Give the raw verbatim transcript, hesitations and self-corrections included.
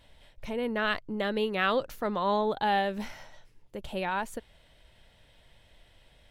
kind of not numbing out from all of the chaos.